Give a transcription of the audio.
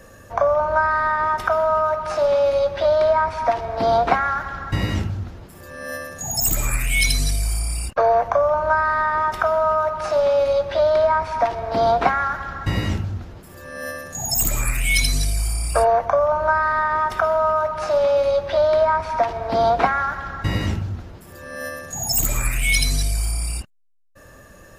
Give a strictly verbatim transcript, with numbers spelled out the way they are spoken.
무궁화 꽃이 피었습니다. 무궁화 꽃이 피었습니다. 무궁화 꽃이 피었습니다.